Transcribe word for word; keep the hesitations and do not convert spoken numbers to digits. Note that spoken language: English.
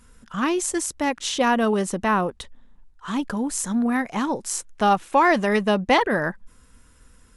I suspect Shadow is about. I go somewhere else. The farther, the better.